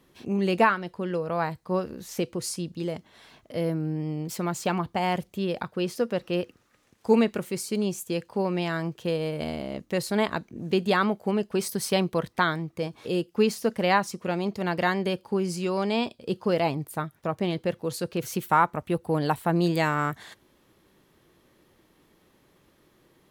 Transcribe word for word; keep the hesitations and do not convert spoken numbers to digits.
un legame con loro, ecco, se possibile. Ehm, insomma, siamo aperti a questo perché come professionisti e come anche persone vediamo come questo sia importante, e questo crea sicuramente una grande coesione e coerenza proprio nel percorso che si fa proprio con la famiglia